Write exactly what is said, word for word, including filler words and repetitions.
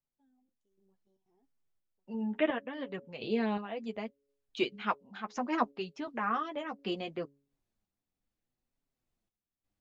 Không, kỳ mùa hè hả? Ừ, cái đợt đó là được nghỉ ờ, gọi là gì ta, chuyện học học xong cái học kỳ trước đó đến học kỳ này được